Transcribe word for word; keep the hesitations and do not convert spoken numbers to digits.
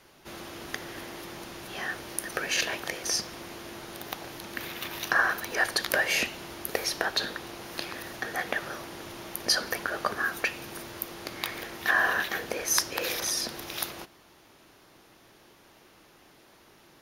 Yeah, a brush like this. Um, you have to push this button, and then there will something will come out. Uh, and this is